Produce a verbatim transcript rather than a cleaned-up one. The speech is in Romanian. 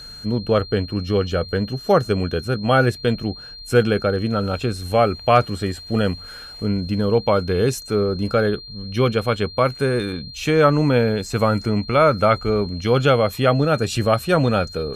nu doar pentru Georgia, pentru foarte multe țări, mai ales pentru țările care vin în acest val patru, să-i spunem, în, din Europa de Est, din care Georgia face parte. Ce anume se va întâmpla dacă Georgia va fi amânată și va fi amânată?